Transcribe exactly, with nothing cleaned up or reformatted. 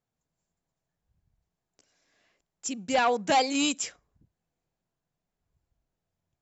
тебя удалить